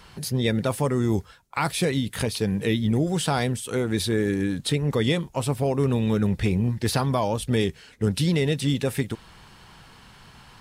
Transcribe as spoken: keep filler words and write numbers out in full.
sådan, jamen der får du jo aktier i Christian øh, i Novozymes, øh, hvis øh, tingene går hjem, og så får du nogle, øh, nogle penge. Det samme var også med Lundin Energy, der fik du